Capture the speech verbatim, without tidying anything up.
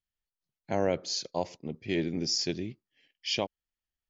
Arabs often appeared in the city, shopping